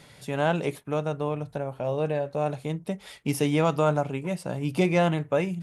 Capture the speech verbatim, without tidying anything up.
Nacional explota a todos los trabajadores, a toda la gente y se lleva todas las riquezas. ¿Y qué queda en el país?